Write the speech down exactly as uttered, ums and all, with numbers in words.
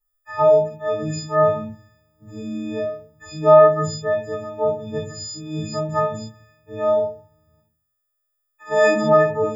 How is from the P R perspective, what we get to see sometimes, you know, and like